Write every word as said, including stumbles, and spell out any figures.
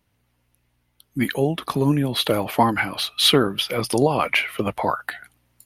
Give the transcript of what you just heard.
The old colonial-style farmhouse serves as the lodge for the park.